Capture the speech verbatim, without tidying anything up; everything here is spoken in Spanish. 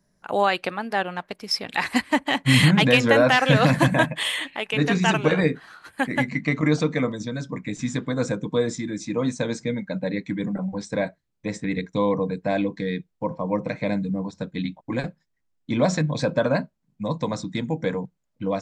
O hay que mandar una petición. Hay Ujú, que es verdad. intentarlo. Hay que De hecho, sí se intentarlo. puede. Qué, qué- qué curioso que lo menciones porque sí se puede. O sea, tú puedes ir decir, oye, ¿sabes qué? Me encantaría que hubiera una muestra de este director o de tal, o que por favor trajeran de nuevo esta película. Y lo hacen. O sea, tarda, ¿no? Toma su tiempo, pero lo